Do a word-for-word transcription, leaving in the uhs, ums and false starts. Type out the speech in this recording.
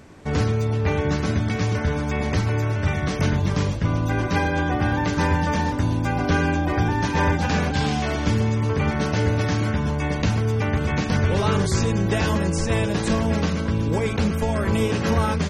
Well, I'm sitting down in San Antonio, waiting for an eight o'clock